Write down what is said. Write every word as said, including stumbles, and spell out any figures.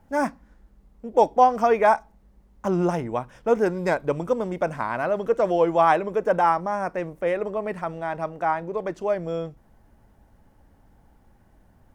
นะมึงปกป้องเขาอีกอะอะไรวะแล้วเนี่ยเดี๋ยวมึงก็มันมีปัญหานะแล้วมึงก็จะโวยวายแล้วมึงก็จะดราม่าเต็มเฟซแล้วมึงก็ไม่ทำงานทำการกูต้องไปช่วยมึง